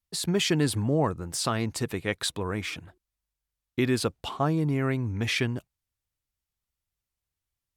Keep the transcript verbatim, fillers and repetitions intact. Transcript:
This mission is more than scientific exploration. It is a pioneering mission